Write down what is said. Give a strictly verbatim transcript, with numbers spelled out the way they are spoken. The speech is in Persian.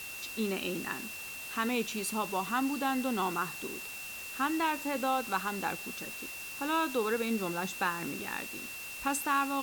اینه عیناً. همه چیزها با هم بودند و نامحدود، هم در تعداد و هم در کوچکی. حالا دوباره به این جملهش برمیگردیم. پس در واقع